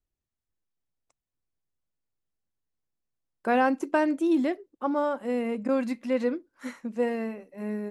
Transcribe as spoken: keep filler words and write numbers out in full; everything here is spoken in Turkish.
Garanti ben değilim ama e, gördüklerim ve